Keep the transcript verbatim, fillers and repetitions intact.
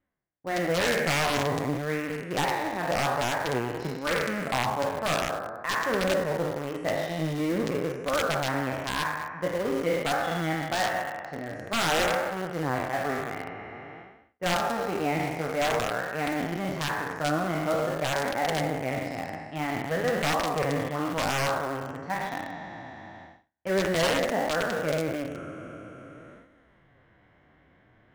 When they saw his injury, he actually had the audacity to break things off with her. After Linda told the police that she knew it was Bert behind the attack, the police did question him, but to no surprise, he denied everything. The officers began to surveil her, and even tapped his phone in hopes of gathering evidence against him, and Linda was also given twenty-four hour police protection. It was noticed that Bert was getting these